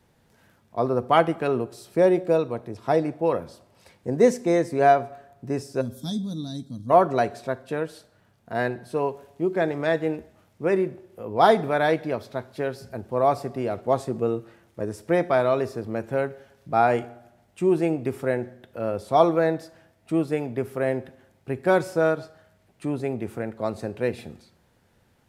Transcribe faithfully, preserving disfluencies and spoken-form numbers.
although the particle looks spherical, but is highly porous. In this case, you have this uh, fiber-like or rod-like structures, and so you can imagine very uh, wide variety of structures and porosity are possible by the spray pyrolysis method by choosing different uh, solvents, choosing different precursors, choosing different concentrations.